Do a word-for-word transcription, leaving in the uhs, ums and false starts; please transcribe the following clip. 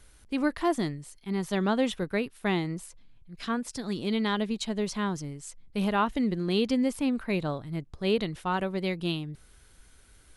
They were cousins, and as their mothers were great friends, and constantly in and out of each other's houses, they had often been laid in the same cradle and had played and fought over their games.